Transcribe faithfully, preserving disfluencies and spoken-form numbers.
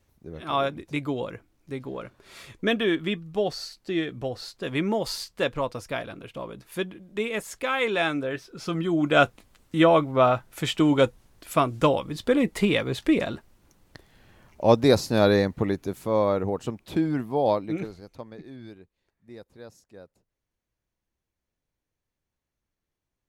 Det ja, det, det går. Det går. Men du, vi måste ju, måste, vi måste prata Skylanders, David. För det är Skylanders som gjorde att jag bara förstod att fan, David spelar ju tv-spel. Ja, det snöade in på lite för hårt. Som tur var lyckades jag ta mig ur det träsket.